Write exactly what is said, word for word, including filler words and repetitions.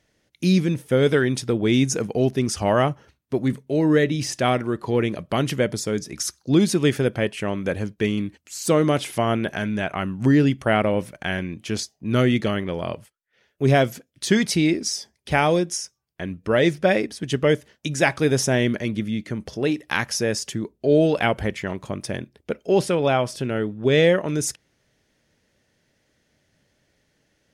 even further into the weeds of all things horror, but we've already started recording a bunch of episodes exclusively for the Patreon that have been so much fun and that I'm really proud of and just know you're going to love. We have two tiers, Cowards and Brave Babes, which are both exactly the same and give you complete access to all our Patreon content, but also allow us to know where on this